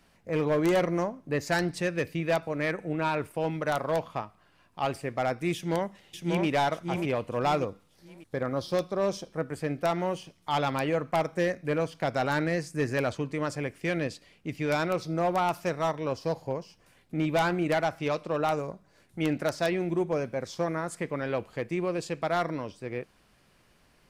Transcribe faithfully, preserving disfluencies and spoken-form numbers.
el gobierno de Sánchez decida poner una alfombra roja al separatismo y mirar hacia otro lado. Pero nosotros representamos a la mayor parte de los catalanes desde las últimas elecciones y Ciudadanos no va a cerrar los ojos ni va a mirar hacia otro lado mientras hay un grupo de personas que con el objetivo de separarnos de